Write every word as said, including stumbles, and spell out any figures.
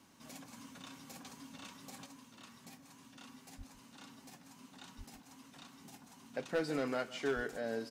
At present, I'm not sure as